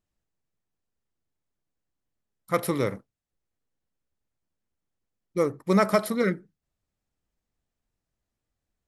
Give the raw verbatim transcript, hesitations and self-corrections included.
Katılıyorum. Doğru. Buna katılıyorum.